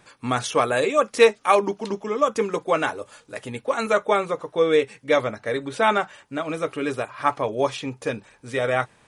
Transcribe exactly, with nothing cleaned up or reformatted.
maswala yote au dukuduku lolote mlokuwa nalo. Lakini kwanza kwanza kwa wewe Governor, karibu sana, na unaweza kutueleza hapa Washington ziara yako.